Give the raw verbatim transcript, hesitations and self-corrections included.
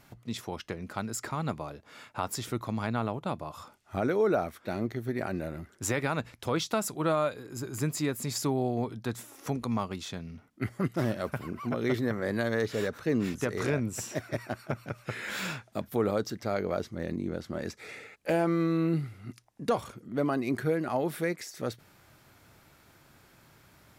nicht vorstellen kann, ist Karneval. Herzlich willkommen, Heiner Lauterbach. Hallo Olaf, danke für die Einladung. Sehr gerne. Täuscht das oder sind Sie jetzt nicht so das Funke-Mariechen? Naja, Funke-Mariechen, wenn, dann wäre ich ja der Prinz. Der eher. Prinz. Obwohl heutzutage weiß man ja nie, was man ist. Ähm, doch, wenn man in Köln aufwächst, was